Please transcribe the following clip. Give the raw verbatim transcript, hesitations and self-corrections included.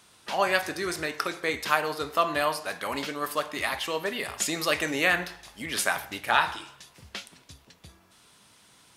All you have to do is make clickbait titles and thumbnails that don't even reflect the actual video. Seems like in the end, you just have to be cocky.